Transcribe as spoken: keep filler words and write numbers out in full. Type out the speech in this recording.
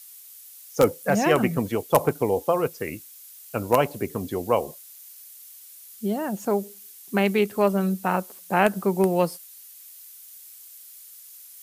So S E O yeah. becomes your topical authority and writer becomes your role. Yeah, so maybe it wasn't that bad. Google was